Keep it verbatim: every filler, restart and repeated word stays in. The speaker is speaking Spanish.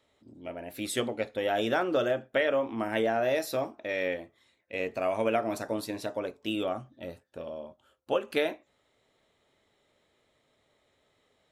me beneficio porque estoy ahí dándole, pero más allá de eso, eh, eh, trabajo, ¿verdad?, con esa conciencia colectiva, esto, porque